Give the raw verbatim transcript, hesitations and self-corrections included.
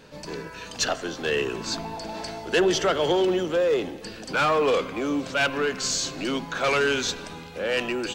Tough as nails. But then we struck a whole new vein. Now look, new fabrics, new colors, and new